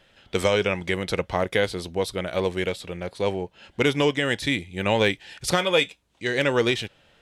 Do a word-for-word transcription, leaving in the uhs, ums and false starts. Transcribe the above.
the value that I'm giving to the podcast is what's going to elevate us to the next level. But there's no guarantee, you know, like it's kind of like you're in a relationship.